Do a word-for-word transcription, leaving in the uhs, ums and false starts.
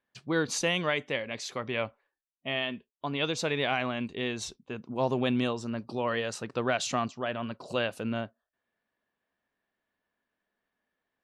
we're staying right there next to Scorpio. And on the other side of the island is the, all the windmills and the glorious, like the restaurants right on the cliff and the